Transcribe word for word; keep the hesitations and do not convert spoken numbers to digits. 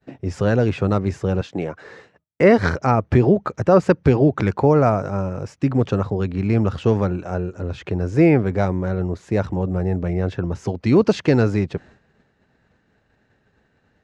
ישראל הראשונה וישראל השנייה. איך הפירוק, אתה עושה פירוק לכל הסטיגמות שאנחנו רגילים לחשוב על, על, על אשכנזים, וגם היה לנו שיח מאוד מעניין בעניין של מסורתיות אשכנזית,